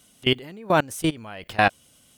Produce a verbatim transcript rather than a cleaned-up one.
Did anyone see my cat?